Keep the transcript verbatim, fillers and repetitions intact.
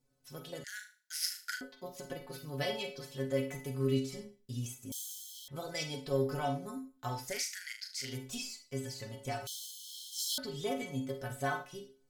Светлина от съприкосновението следа е категоричен и истин. Вълнението е огромно, а усещането, че летиш, е зашеметяващо. Ледените парзалки